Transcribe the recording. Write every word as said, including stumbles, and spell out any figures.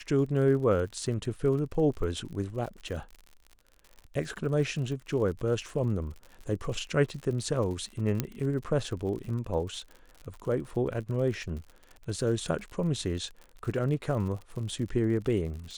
Extraordinary words seemed to fill the paupers with rapture. Exclamations of joy burst from them. They prostrated themselves in an irrepressible impulse of grateful admiration, as though such promises could only come from superior beings.